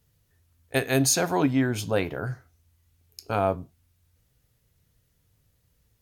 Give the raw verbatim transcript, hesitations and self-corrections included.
And, and several years later, uh,